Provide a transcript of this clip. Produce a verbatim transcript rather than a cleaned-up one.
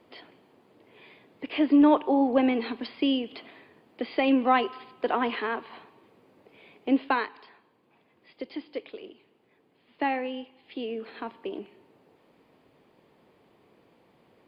Because not all women have received the same rights that I have. In fact, statistically, very few have been.